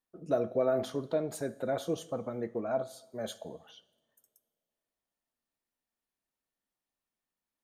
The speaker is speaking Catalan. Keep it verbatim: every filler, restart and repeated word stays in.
del qual en surten set traços perpendiculars més curts.